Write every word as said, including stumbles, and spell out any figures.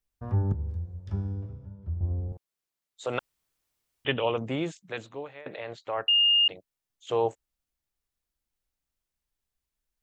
So now we did all of these. Let's go ahead and start. So